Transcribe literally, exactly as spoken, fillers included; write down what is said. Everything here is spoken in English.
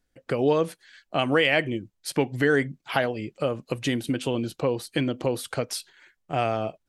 go of. Um, Ray Agnew spoke very highly of, of James Mitchell in his post, in the post cuts uh,